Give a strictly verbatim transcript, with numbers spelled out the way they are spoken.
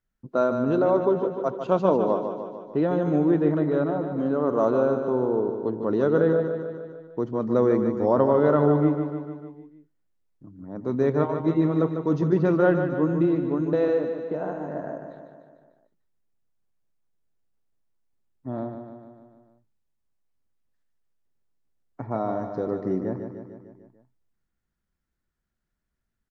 होता है, मुझे लगा कुछ अच्छा सा होगा। ठीक है, मैं मूवी देखने गया ना, मुझे लगा राजा है तो कुछ बढ़िया करेगा, कुछ मतलब एक वॉर वगैरह होगी। मैं तो देख रहा हूँ कि मतलब कुछ भी चल रहा है, गुंडी गुंडे, क्या है यार। हाँ हाँ, चलो ठीक है।